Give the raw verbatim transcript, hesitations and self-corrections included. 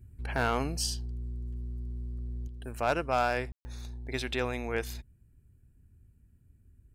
pounds divided by, because we're dealing with